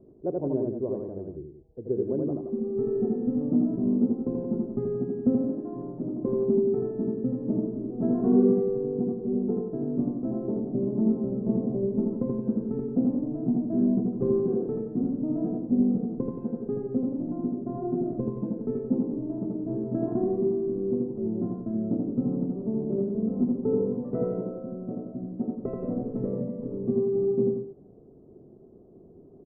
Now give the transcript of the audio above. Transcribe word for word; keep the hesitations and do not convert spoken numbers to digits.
La première victoire est arrivée. C'était le mois de mars.